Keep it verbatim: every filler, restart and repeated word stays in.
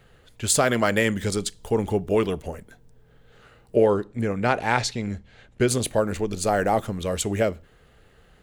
just signing my name because it's quote unquote boilerplate, or, you know, not asking business partners what the desired outcomes are. So we have